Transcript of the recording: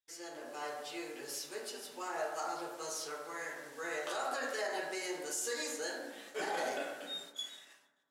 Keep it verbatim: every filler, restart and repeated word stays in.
Represented by Judas, which is why a lot of us are wearing red, other than it being the season.